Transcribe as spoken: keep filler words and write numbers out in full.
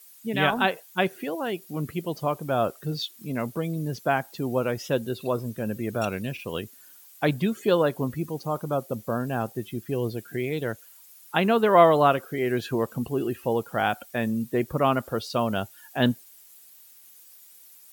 You know? Yeah, I, I feel like when people talk about, because, you know, bringing this back to what I said this wasn't going to be about initially, I do feel like when people talk about the burnout that you feel as a creator, I know there are a lot of creators who are completely full of crap and they put on a persona and